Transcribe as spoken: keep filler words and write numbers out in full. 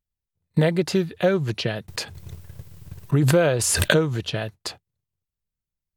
Negative overjet. Reverse overjet.